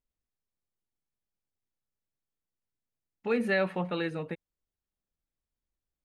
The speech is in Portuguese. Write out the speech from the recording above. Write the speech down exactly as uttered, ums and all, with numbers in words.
Pois é, o Fortaleza ontem.